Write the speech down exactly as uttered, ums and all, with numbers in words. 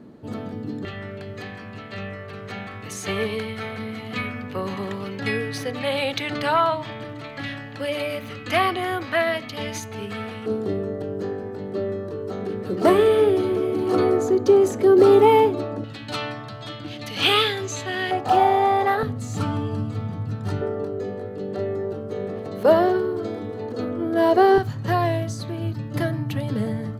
The simple news that nature told with tender majesty. The messages committed to hands I cannot see. For love of her sweet countrymen,